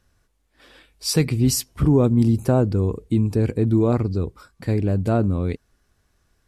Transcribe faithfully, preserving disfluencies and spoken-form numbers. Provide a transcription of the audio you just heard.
Sekvis plua militado inter Eduardo kaj la danoj.